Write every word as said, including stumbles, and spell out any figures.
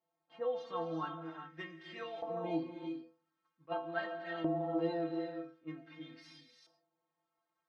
kill someone, then kill me, but let them live in peace.